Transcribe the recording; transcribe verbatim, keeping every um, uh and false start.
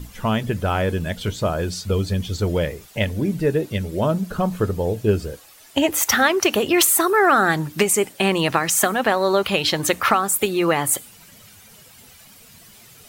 trying to diet and exercise those inches away. And we did it in one comfortable visit. It's time to get your summer on. Visit any of our Sono Bello locations across the U S